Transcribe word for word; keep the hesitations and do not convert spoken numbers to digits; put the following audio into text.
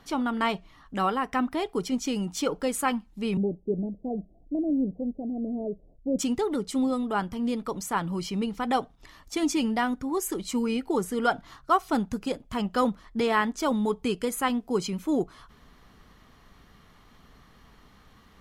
trong năm nay. Đó là cam kết của chương trình Triệu cây xanh vì một Việt Nam xanh năm hai nghìn không trăm hai mươi hai, vừa chính thức được Trung ương Đoàn Thanh niên Cộng sản Hồ Chí Minh phát động. Chương trình đang thu hút sự chú ý của dư luận, góp phần thực hiện thành công đề án trồng một tỷ cây xanh của Chính phủ